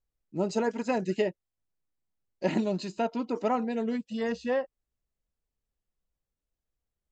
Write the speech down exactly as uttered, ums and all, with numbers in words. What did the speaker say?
Non ce l'hai presente che eh, non ci sta tutto, però almeno lui ti esce